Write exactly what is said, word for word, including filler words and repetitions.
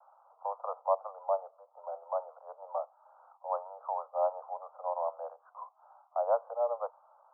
prostora smatrali manje bitnima ili manje vrijednima ovaj njihovo znanje u odnosu na ono američko. A ja se nadam da